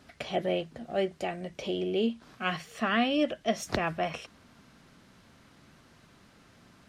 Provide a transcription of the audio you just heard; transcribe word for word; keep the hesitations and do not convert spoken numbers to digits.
cerrig oedd gan y teulu, a thair ystafell